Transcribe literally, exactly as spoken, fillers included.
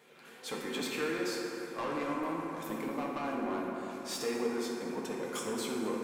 So if you're just curious, already own one, or thinking about buying one, stay with us and we'll take a closer look